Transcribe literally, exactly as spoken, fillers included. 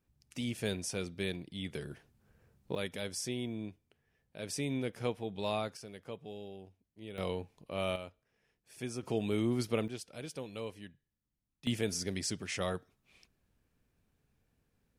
defense has been either. Like I've seen, I've seen a couple blocks and a couple, you know, uh, physical moves, but I'm just, I just don't know if your defense is going to be super sharp.